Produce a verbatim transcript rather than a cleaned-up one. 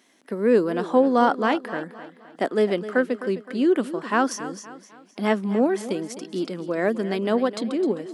Guru and a whole lot like her that live in perfectly beautiful houses and have more things to eat and wear than they know what to do with.